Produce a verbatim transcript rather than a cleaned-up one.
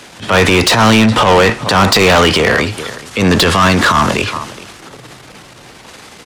by the Italian poet Dante Alighieri in the Divine Comedy.